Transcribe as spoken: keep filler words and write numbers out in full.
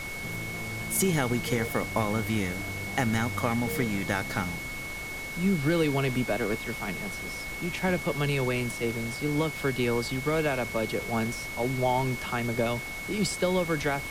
See how we care for all of you at Mount Carmel For You dot com. You really want to be better with your finances. You try to put money away in savings, you look for deals, you wrote out a budget once, a long time ago, but you still overdraft